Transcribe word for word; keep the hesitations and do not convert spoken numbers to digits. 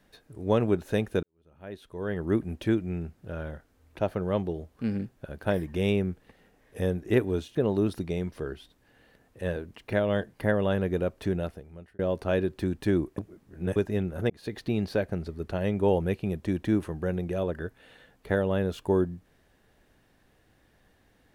One would think that it was a high-scoring, rootin'-tootin', uh, tough and rumble mm-hmm. uh, kind of game, and it was going to lose the game first. Uh, Carolina, Carolina got up two nothing. Montreal tied it two two. Within, I think, sixteen seconds of the tying goal, making it two two from Brendan Gallagher, Carolina scored